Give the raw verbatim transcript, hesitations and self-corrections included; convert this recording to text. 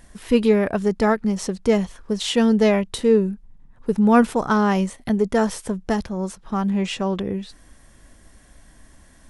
The figure of the darkness of death was shown there too, with mournful eyes and the dust of battles upon her shoulders.